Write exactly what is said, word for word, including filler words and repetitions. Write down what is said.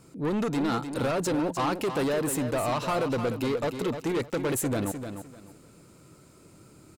ಒಂದು ದಿನ ರಾಜನು ಆಕೆ ತಯಾರಿಸಿದ್ದ ಆಹಾರದ ಬಗ್ಗೆ ಅತೃಪ್ತಿ ವ್ಯಕ್ತಪಡಿಸಿದನು.